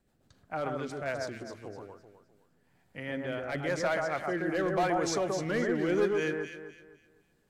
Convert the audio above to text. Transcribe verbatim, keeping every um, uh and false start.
out of this passage before. And uh, I guess I, I figured everybody was so familiar with it that